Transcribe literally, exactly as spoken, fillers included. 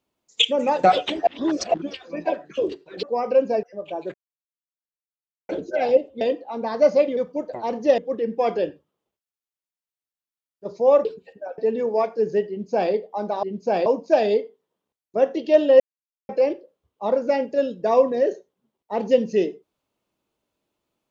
No, not that. Quadrants I came up the other side. On the other side, you put urgent, put important. The four tell you what is it inside. On the inside, outside, vertical is important, horizontal down is urgency.